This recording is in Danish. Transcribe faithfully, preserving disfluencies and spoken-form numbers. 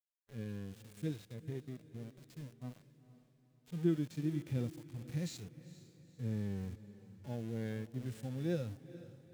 øh, fællesskab her i byen, hvor jeg inviterer mig. Så blev det til det, vi kalder for kompasset. Øh, og øh, det blev formuleret